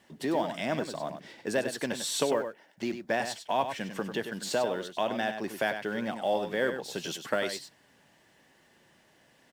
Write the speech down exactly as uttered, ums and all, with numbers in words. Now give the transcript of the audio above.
do on Amazon is that it's going to sort the best option from different sellers, automatically factoring in all the variables such as price,